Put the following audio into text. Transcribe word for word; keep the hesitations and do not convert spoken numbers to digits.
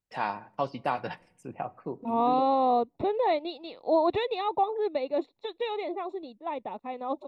卡超级大的资料库。哦，真的耶，你你我我觉得你要光是每一个就就有点像是你赖打开，然后